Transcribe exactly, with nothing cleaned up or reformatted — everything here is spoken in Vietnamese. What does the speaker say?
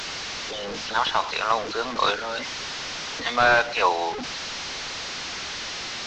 năm sáu tiếng là cũng tương đối rồi, nhưng mà kiểu